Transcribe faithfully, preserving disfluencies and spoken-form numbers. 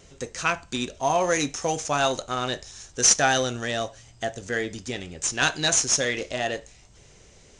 the cockbeat already profiled on it the style and rail at the very beginning. It's not necessary to add it